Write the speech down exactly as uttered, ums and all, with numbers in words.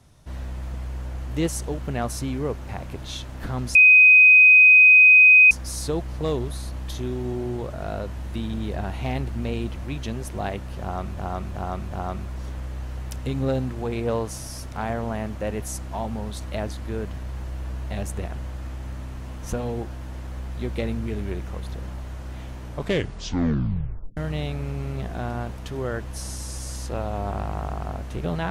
This OpenLC Europe package comes so close to uh, the uh, handmade regions like um, um, um, um, England, Wales, Ireland, that it's almost as good as them. So you're getting really, really close to it. Okay, so turning uh, towards uh, Tegel now.